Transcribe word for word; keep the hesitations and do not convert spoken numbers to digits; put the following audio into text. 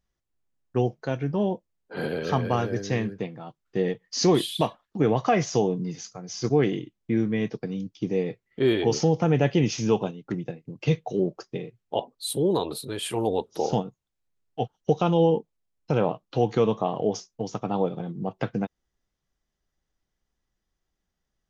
ローカルのハンバーグチェーン店があって、すごい、まあ、特に若い層にですかね、すごい有名とか人気で、こう、そのためだけに静岡に行くみたいな人も結構多くて。あ、そうなんですね。知らなかった。そうなんです。他の、例えば東京とか大阪、名古屋とかね、全くな